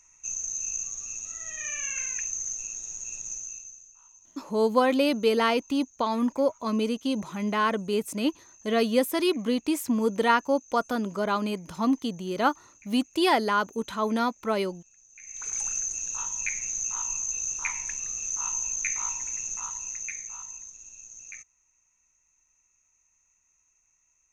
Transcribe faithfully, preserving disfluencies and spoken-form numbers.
होवरले बेलायती पाउन्डको अमेरिकी भण्डार बेच्ने र यसरी ब्रिटिस मुद्राको पतन गराउने धम्की दिएर वित्तीय लाभ उठाउन प्रयोग